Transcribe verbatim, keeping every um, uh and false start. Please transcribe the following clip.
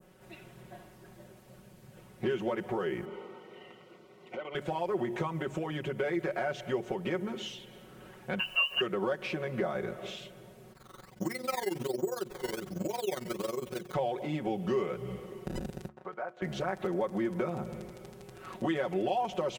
Here's what he prayed. Heavenly Father, we come before you today to ask your forgiveness and your direction and guidance. We know your word says, woe unto those that call evil good. But that's exactly what we have done. We have lost our